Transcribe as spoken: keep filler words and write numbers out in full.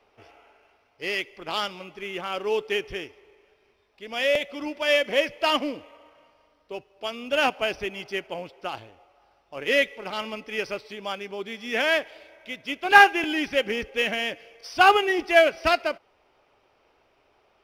एक प्रधानमंत्री यहां रोते थे कि मैं एक रुपये भेजता हूं तो पंद्रह पैसे नीचे पहुंचता है, और एक प्रधानमंत्री यशस्वी माननीय मोदी जी है कि जितना दिल्ली से भेजते हैं सब नीचे शत